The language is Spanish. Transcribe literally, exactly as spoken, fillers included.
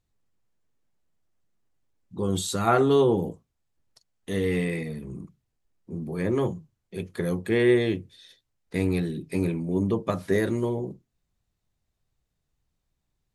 Gonzalo, eh, bueno, eh, creo que en el, en el mundo paterno